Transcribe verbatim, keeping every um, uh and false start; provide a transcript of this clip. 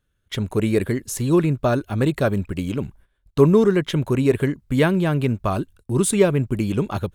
லட்சம் கொரியர்கள் சியோலின்பால் அமெரிக்காவின் பிடியிலும், தொண்ணூறு லட்சம் கொரியர்கள் பியாங்யாங்கின் பால் உருசுயாவின் பிடியிலும் அகப்பட்டனர்.